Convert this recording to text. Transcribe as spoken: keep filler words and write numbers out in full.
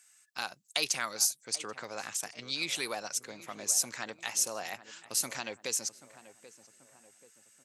uh, eight hours for us to recover that asset. And usually where that's going from is some kind of S L A or some kind of business